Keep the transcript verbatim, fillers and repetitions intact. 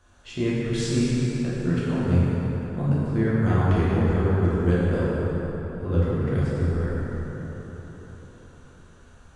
She had perceived, at first only, on the clear round table covered with red velvet, a letter addressed to her.